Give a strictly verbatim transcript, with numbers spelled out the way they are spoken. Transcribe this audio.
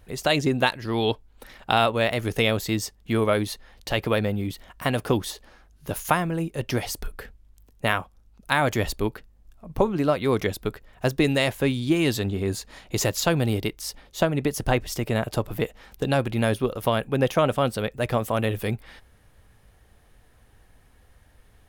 It stays in that drawer uh, where everything else is Euros, takeaway menus, and of course, the family address book. Now, our address book, probably like your address book, has been there for years and years. It's had so many edits, so many bits of paper sticking out the top of it that nobody knows what to find. When they're trying to find something, they can't find anything.